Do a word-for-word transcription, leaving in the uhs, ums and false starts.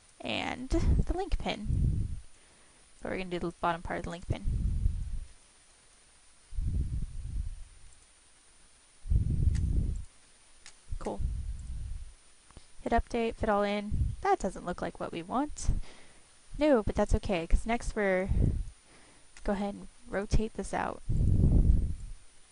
and the link pin. So we're going to do the bottom part of the link pin. Cool. Hit update, fit all in. That doesn't look like what we want. No, but that's okay, because next we're go ahead and rotate this out.